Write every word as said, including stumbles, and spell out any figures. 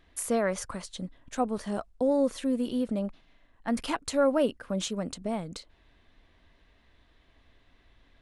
Sarah's question troubled her all through the evening and kept her awake when she went to bed.